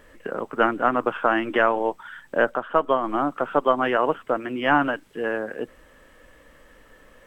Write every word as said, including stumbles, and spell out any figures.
وقدان أنا بخاين جاو قخضانا قخضانا يارختا من يانت